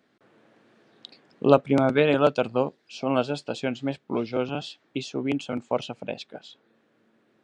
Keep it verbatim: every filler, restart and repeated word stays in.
La primavera i la tardor són les estacions més plujoses i sovint són força fresques.